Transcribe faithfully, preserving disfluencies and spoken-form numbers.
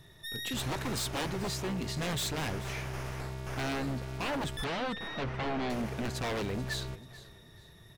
But just look at the speed of this thing, it's no slouch. And I was proud of owning an Atari Lynx.